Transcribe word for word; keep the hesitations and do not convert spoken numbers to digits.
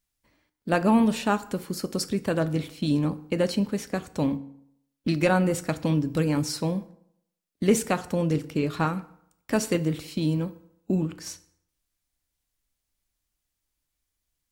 La Grande Charte fu sottoscritta dal Delfino e da cinque scartons: il Grande Escarton de Briançon, l'Escarton del Queyras, Casteldelfino, Oulx.